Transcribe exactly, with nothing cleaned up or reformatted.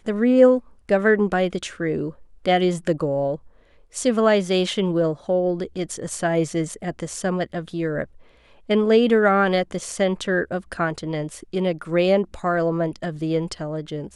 The real governed by the true, that is the goal. Civilization will hold its assizes at the summit of Europe, and later on at the center of continents in a grand parliament of the intelligence.